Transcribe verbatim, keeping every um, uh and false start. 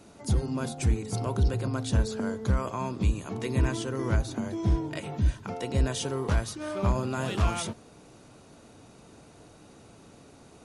Too much trees, smoke is making my chest hurt. Girl on me, I'm thinking I should arrest her. Hey, I'm thinking I should arrest all night long.